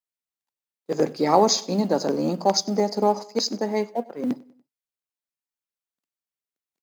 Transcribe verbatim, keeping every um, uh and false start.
De wurkjouwers fine dat de leankosten dêrtroch fierstente heech oprinne.